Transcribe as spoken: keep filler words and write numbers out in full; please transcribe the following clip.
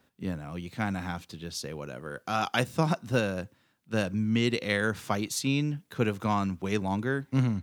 you know, you kind of have to just say whatever. Uh, I thought the the mid-air fight scene could have gone way longer. Mm-hmm.